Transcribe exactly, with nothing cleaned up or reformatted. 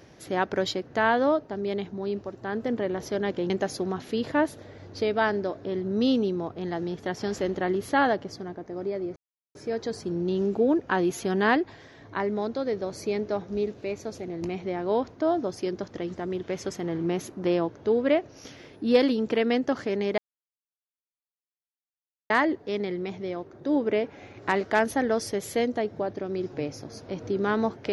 se ha proyectado también es muy importante en relación a que incrementa sumas fijas, llevando el mínimo en la administración centralizada, que es una categoría dieciocho, sin ningún adicional, al monto de doscientos mil pesos en el mes de agosto, doscientos treinta mil pesos en el mes de octubre, y el incremento general en el mes de octubre alcanza los sesenta y cuatro mil pesos. Estimamos que